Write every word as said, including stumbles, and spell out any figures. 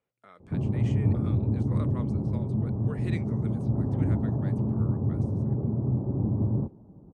uh, pagination. Um, there's a lot of problems that it solves, but we're hitting the limits of like two and a half megabytes per request.